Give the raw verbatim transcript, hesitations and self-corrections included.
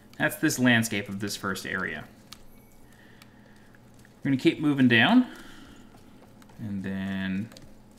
That's this landscape of this first area. We're going to keep moving down, and then